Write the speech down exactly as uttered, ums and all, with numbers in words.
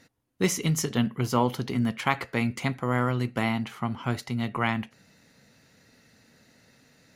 This incident resulted in the track being temporarily banned from hosting a Grand Prix.